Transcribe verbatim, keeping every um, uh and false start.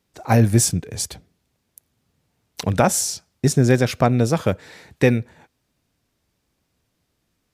allwissend ist. Und das ist eine sehr, sehr spannende Sache, denn